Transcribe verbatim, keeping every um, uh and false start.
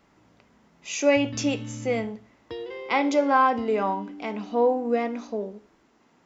Shui Tit Sin, Angela Liong and Ho Yuen Hoe